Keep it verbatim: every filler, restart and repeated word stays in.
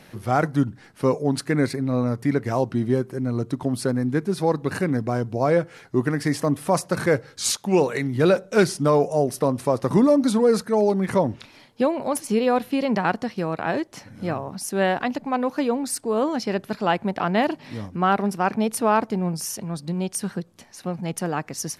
werk doen vir ons kinders en hulle natuurlik help, jy weet, in hulle toekoms in. En dit is waar dit begin, by 'n baie, hoe kan ek sê, standvastige skool. En julle is nou al standvastig. Hoe lank is Royal Kraal in die gang? Jong, ons is hierdie jaar vyf en dertig jaar oud. Ja, so eintlik maar nog 'n jong skool as jy dit vergelyk met ander, ja. Maar ons werk net so hard en ons en ons doen net so goed. Ons voel net so lekker soos